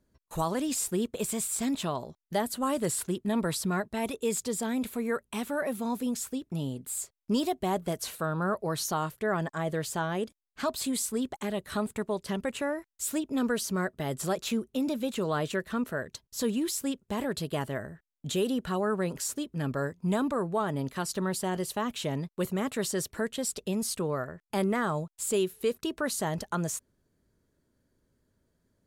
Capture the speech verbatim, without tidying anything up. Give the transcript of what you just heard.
Quality sleep is essential. That's why the Sleep Number Smart Bed is designed for your ever-evolving sleep needs. Need a bed that's firmer or softer on either side? Helps you sleep at a comfortable temperature? Sleep Number Smart Beds let you individualize your comfort, so you sleep better together. J D Power ranks Sleep Number number one in customer satisfaction with mattresses purchased in-store. And now, save fifty percent on the